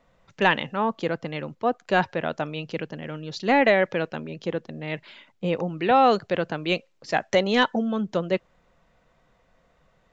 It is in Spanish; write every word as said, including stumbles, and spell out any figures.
planes, ¿no? Quiero tener un podcast, pero también quiero tener un newsletter, pero también quiero tener eh, un blog, pero también, o sea, tenía un montón de